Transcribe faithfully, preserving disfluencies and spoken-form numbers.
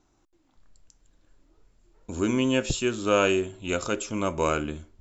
вы меня все зае я хочу на бали